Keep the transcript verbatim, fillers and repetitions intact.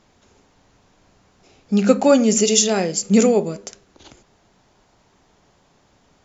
никакой не заряжаюсь не робот